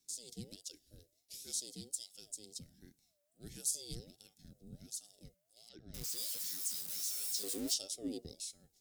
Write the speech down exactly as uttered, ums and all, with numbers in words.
是一天没讲话，还是一天解放自己讲话？我还是养一点跑步，还是养我还是一个好奇，还是寄书写出一本书？